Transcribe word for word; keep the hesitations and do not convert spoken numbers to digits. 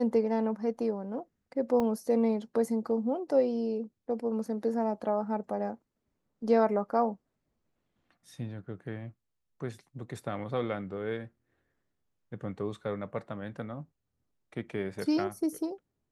gran objetivo, ¿no? Que podemos tener pues en conjunto y lo podemos empezar a trabajar para llevarlo a cabo. Sí, yo creo que, pues, lo que estábamos hablando de de pronto buscar un apartamento, ¿no? Que quede Sí, cerca, sí, sí.